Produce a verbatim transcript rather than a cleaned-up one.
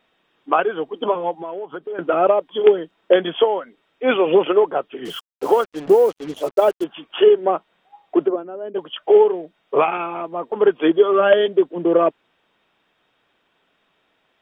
mari zokuti maovhetoenza arapiwe and so on, izvozvo zvinogadziriswa because ndo zvinhu zvatacho chichema kuti vana vaende kuchikoro, vakomberedzi vedu vaende kundorapa.